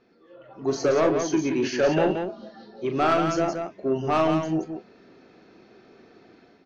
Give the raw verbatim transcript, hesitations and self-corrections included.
gusaba gusubirishamo imanza ku mpamvu